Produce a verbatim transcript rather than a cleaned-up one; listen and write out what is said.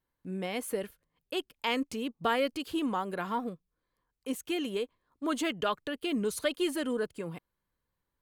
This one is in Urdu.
میں صرف ایک اینٹی بائیوٹک ہی مانگ رہا ہوں! اس کے لیے مجھے ڈاکٹر کے نسخے کی ضرورت کیوں ہے؟